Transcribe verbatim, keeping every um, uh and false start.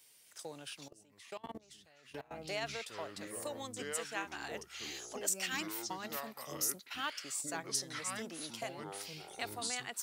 elektronischen Musik. Jean-Michel Jarre, der wird heute fünfundsiebzig Jahre alt und ist kein Freund von großen Partys, sagen zumindest die, die ihn kennen. Ja, vor mehr als